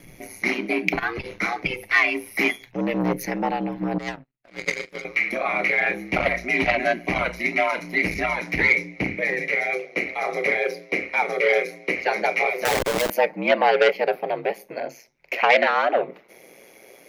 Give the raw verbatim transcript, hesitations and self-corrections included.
Eine Gummi auf das Eis ist. Und im Dezember dann nochmal der. August, me and the party, not this not three. Baby girl, August, August, Sonderpost. Und jetzt sag mir mal, welcher davon am besten ist. Keine Ahnung.